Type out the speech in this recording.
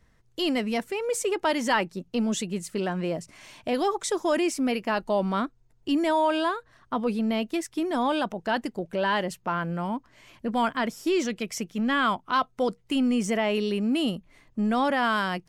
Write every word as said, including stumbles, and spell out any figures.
Είναι διαφήμιση για Παριζάκι η μουσική της Φιλανδίας. Εγώ έχω ξεχωρίσει μερικά ακόμα. Είναι όλα από γυναίκες και είναι όλα από κάτι κουκλάρες πάνω. Λοιπόν, αρχίζω και ξεκινάω από την Ισραηλινή Νόρα